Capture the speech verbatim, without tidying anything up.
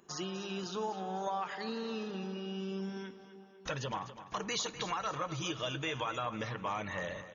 अज़ीज़ुर रहीम। तर्जमा, और बेशक तुम्हारा रब ही गलबे वाला मेहरबान है।